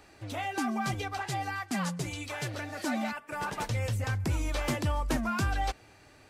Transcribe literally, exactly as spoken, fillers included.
Que la guaye para que la castigue, prende esa allá atrás para que se active, no te pares.